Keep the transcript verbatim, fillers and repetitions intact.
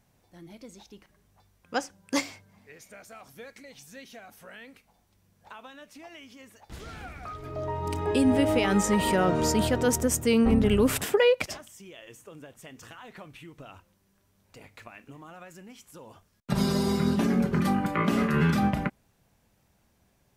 Dann hätte sich die... Was? Ist das auch wirklich sicher, Frank? Aber natürlich ist... Inwiefern sicher? Sicher, dass das Ding in die Luft fliegt? Das hier ist unser Zentralcomputer. Der qualmt normalerweise nicht so.